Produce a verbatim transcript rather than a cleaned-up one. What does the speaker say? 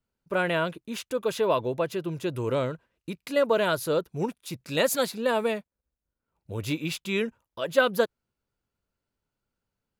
प्राण्यांक इश्ट कशे वागोवपाचें तुमचें धोरण इतलें बरें आसत म्हूण चिंतलेंच नाशिल्लें हावें. म्हजी इश्टीण अजाप जाली.